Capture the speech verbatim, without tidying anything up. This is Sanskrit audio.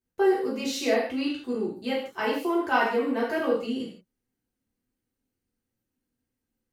पल् उद्दिश्य ट्वीट् कुरु यत् ऐफोन् कार्यं न करोति इति।